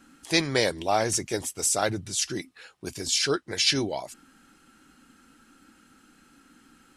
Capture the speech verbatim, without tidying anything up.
Thin man lies against the side of the street with his shirt and a shoe off.